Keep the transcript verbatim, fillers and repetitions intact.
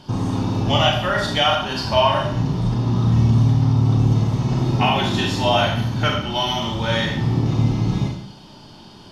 When I first got this car, I was just like blown away